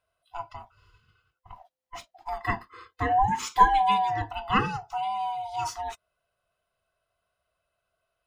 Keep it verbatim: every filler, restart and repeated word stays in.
Это... Ну как, тому, что меня не напрягает, и если...